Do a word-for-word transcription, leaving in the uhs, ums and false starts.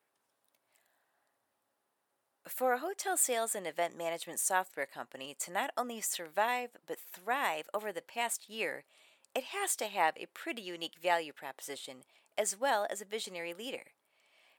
For a hotel sales and event management software company to not only survive but thrive over the past year, it has to have a pretty unique value proposition as well as a visionary leader.